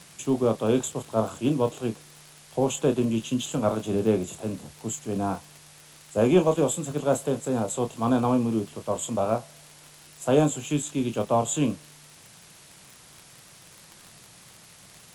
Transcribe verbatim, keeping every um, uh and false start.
шүүгээ одоо экспорт гаргах энэ бодлогыг тууштай дэмжиж шинжилэн гаргаж ирээрэй гэж танд хүсэж байна. За эгийн голын усан цахилгаан станцын асуудал манай намын мөрийн хөтөлбөрт орсон байгаа. Саян Сушилский гэж одоо Оросын